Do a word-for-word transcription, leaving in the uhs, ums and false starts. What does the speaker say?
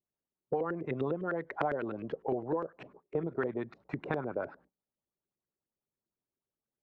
Born in Limerick, Ireland, O'Rourke immigrated to Canada.